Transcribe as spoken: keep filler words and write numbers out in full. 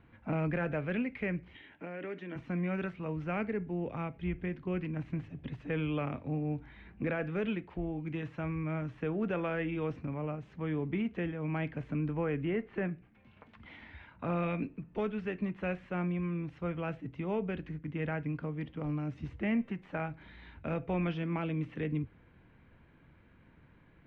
grada Vrlike. Rođena sam i odrasla u Zagrebu, a prije pet godina sam se preselila u grad Vrliku gdje sam se udala i osnovala svoju obitelj. Majka sam dvoje djece. Poduzetnica sam, imam svoj vlastiti obrt gdje radim kao virtualna asistentica, pomažem malim i srednjim